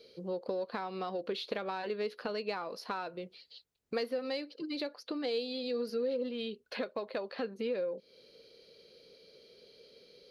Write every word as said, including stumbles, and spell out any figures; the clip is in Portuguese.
vou colocar uma roupa de trabalho e vai ficar legal, sabe? Mas eu meio que também já acostumei e uso ele pra qualquer ocasião.